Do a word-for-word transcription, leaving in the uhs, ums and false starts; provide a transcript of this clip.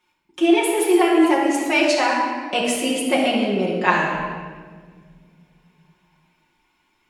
¿Qué necesidad insatisfecha existe en el mercado?